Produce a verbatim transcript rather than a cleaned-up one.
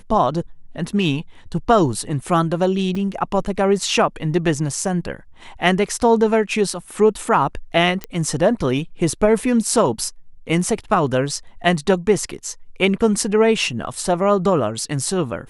Pod and me to pose in front of a leading apothecary's shop in the business center and extol the virtues of fruit frap and, incidentally, his perfumed soaps, insect powders, and dog biscuits in consideration of several dollars in silver